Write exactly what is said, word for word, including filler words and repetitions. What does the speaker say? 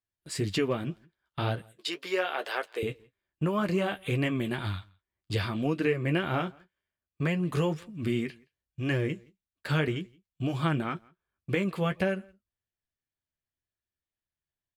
ᱥᱤᱨᱡᱟᱹᱣᱟᱱ ᱟᱨ ᱡᱤᱵᱤᱭᱟ ᱟᱫᱷᱟᱨ ᱛᱮ ᱱᱚᱣᱟ ᱨᱮᱭᱟᱜ ᱮᱱᱮᱢ ᱢᱮᱱᱟᱜᱼᱟ, ᱡᱟᱦᱟᱸ ᱢᱩᱫᱽᱨᱮ ᱢᱮᱱᱟᱜᱼᱟ ᱢᱮᱱᱜᱨᱳᱵᱷ ᱵᱤᱨ, ᱱᱟᱹᱭ, ᱠᱷᱟᱹᱲᱤ, ᱢᱳᱦᱱᱟ, ᱵᱮᱠᱳᱣᱟᱴᱟᱨ,